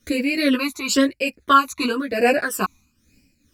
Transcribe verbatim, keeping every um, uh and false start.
केरी railway station एक पांच किलोमिटरार आसा.